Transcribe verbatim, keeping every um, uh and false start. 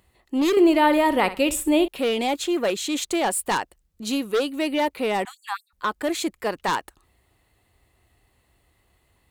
निरनिराळ्या रॅकेट्सने खेळण्याची वैशिष्ट्ये असतात जी वेगवेगळ्या खेळाडूंना आकर्षित करतात.